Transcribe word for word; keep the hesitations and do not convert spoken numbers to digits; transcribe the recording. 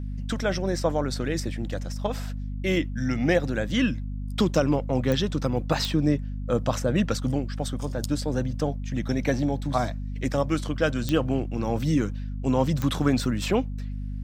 toute la journée sans voir le soleil, c'est une catastrophe. Et le maire de la ville, totalement engagé, totalement passionné euh, par sa ville, parce que bon, je pense que quand t'as deux cents habitants, tu les connais quasiment tous, ouais. Et t'as un peu ce truc-là de se dire, bon, on a envie, euh, on a envie de vous trouver une solution.